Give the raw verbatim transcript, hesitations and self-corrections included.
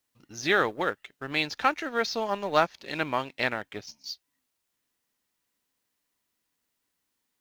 Zero work remains controversial on the left and among anarchists.